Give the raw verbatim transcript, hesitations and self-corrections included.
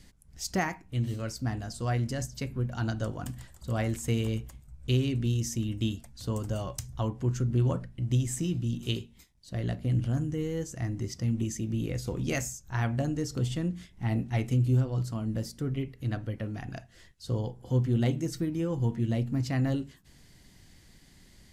stack in reverse manner. So I'll just check with another one. So I'll say A, B, C, D. So the output should be what? D, C, B, A. So I'll again run this, and this time D, C, B, A. So yes, I have done this question, and I think you have also understood it in a better manner. So hope you like this video. Hope you like my channel.